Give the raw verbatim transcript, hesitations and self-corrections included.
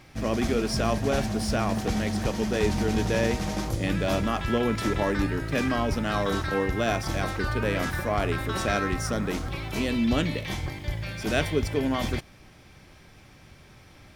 Probably go to southwest to south the next couple days during the day, and uh, not blowing too hard either. ten miles an hour or less after today on Friday for Saturday, Sunday, and Monday. So that's what's going on for